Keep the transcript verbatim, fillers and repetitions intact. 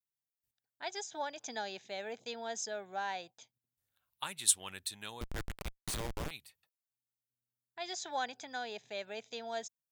I just wanted to know if everything was alright. I just wanted to know if everything was all right. I just wanted to know if everything was